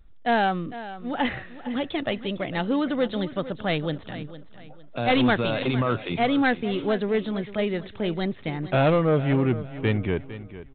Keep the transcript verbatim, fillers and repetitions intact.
Um, um, why can't I think right now? Who was originally supposed to play Winston? Uh, Eddie Murphy. Uh, Eddie Murphy. Eddie Murphy was originally slated to play Winston. I don't know if he would have been good.